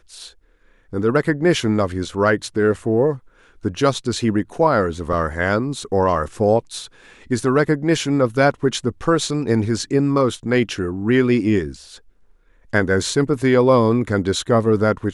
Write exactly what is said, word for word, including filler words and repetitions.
and the recognition of his rights, therefore, the justice he requires of our hands or our thoughts, is the recognition of that which the person in his inmost nature really is. And as sympathy alone can discover that which